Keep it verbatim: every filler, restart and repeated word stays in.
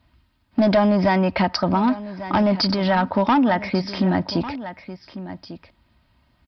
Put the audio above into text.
Mais dans les années quatre-vingts, on était déjà au courant de la crise climatique.